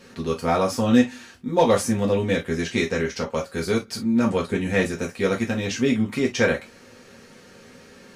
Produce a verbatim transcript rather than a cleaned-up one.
tudott válaszolni. Magas színvonalú mérkőzés két erős csapat között, nem volt könnyű helyzetet kialakítani, és végül két cserek